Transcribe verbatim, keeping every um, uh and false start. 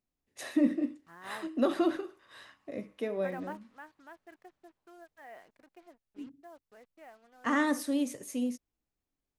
Ah, No, eh, qué pero más, bueno. más, más cerca estás tú, de- creo que es en Suiza o Suecia, en uno de Ah, esos. Suiza, sí,